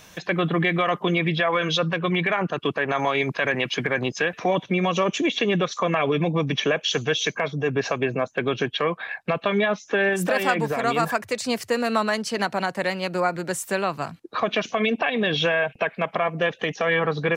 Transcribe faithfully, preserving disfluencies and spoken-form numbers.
Z tego drugiego roku nie widziałem żadnego migranta tutaj na moim terenie przy granicy. Płot, mimo że oczywiście niedoskonały, mógłby być lepszy, wyższy, każdy by sobie z nas tego życzył. Natomiast strefa buforowa faktycznie w tym momencie na pana terenie byłaby bezcelowa. Chociaż pamiętajmy, że tak naprawdę w tej całej rozgrywce